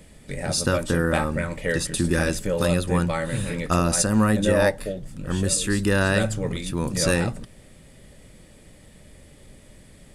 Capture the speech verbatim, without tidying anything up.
We have stuff. A bunch They're of background um, characters just two guys playing as one. Uh, Samurai Jack, our mystery guy, so that's where we, which you won't you know, say.